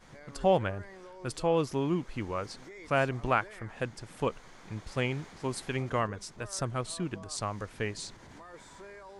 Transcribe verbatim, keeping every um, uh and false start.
A tall man, as tall as Leloup he was, clad in black from head to foot, in plain, close-fitting garments that somehow suited the somber face.